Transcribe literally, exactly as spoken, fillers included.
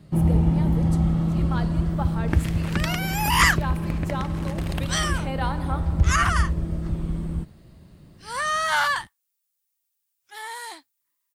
ਗਰਮੀਆਂ ਵਿੱਚ ਹਿਮਾਲਿਅਨ ਪਹਾੜੀ ਸਟੇਸ਼ਨਾਂ ਟ੍ਰੈਫਿਕ ਜਾਮ ਤੋਂ ਬਿਲਕੁਲ ਹੈਰਾਨ ਹਾਂ।